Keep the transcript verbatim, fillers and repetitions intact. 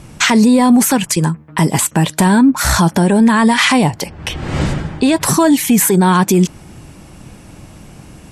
حلية مسرطنة، الأسبرتام خطر على حياتك. يدخل في صناعة